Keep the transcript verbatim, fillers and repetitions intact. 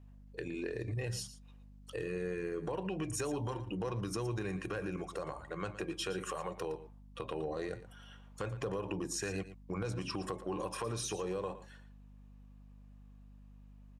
ال- الناس. آه، برضو بتزود برضو برضو بتزود الانتماء للمجتمع لما انت بتشارك في اعمال تو- تطوعيه. فانت برضو بتساهم والناس بتشوفك، والاطفال الصغيره